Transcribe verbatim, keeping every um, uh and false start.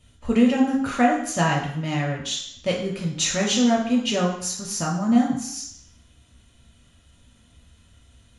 Put it on the credit side of marriage, that you can treasure up your jokes for someone else.